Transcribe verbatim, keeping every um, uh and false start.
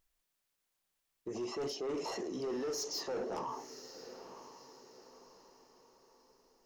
Di takayt, yal ass ttfadeɣ.